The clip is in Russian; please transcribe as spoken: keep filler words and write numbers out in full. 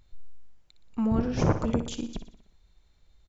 можешь включить